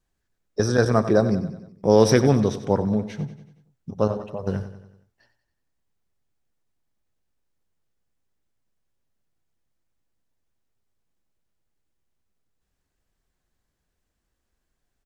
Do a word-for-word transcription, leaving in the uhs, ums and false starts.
Eso ya es una pirámide. O dos segundos, por mucho. No pasa mucho más allá.